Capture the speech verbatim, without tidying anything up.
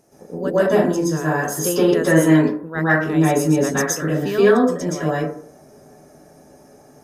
What, what that means is that the state doesn't recognize me as an expert in the field until I